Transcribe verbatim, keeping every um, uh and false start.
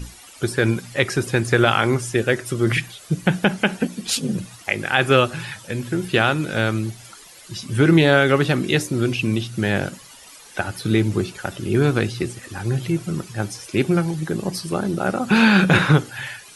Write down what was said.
bisschen existenzielle Angst direkt zu Beginn. Nein, also in fünf Jahren, ähm, ich würde mir, glaube ich, am ehesten wünschen, nicht mehr da zu leben, wo ich gerade lebe, weil ich hier sehr lange lebe, mein ganzes Leben lang, um genau zu sein, leider.